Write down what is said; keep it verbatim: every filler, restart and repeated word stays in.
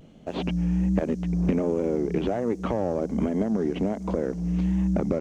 And it, you know, uh, as I recall, my memory is not clear, uh, but